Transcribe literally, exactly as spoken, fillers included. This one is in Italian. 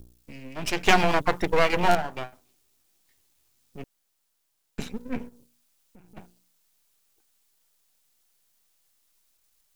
non cerchiamo una particolare moda.